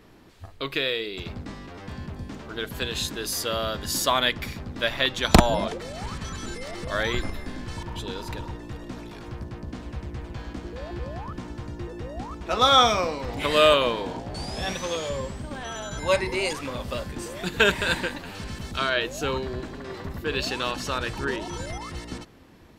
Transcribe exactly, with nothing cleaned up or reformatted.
Okay, we're gonna finish this, uh, the Sonic the Hedgehog. Alright, actually, let's get a little bit of video. Hello! Hello! And hello. Hello. What it is, motherfuckers. Alright, so, finishing off Sonic three.